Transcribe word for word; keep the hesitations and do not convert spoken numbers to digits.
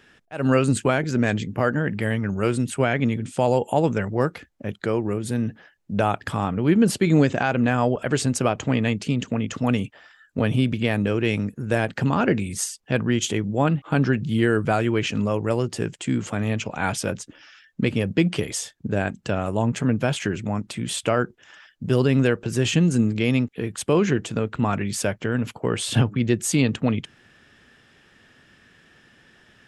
Adam Rosenswag is the managing partner at Gehring and Rosenswag, and you can follow all of their work at go rosen dot com. We've been speaking with Adam now ever since about twenty nineteen, twenty twenty, when he began noting that commodities had reached a one hundred year valuation low relative to financial assets, making a big case that uh, long-term investors want to start building their positions and gaining exposure to the commodity sector. And of course, we did see in twenty twenty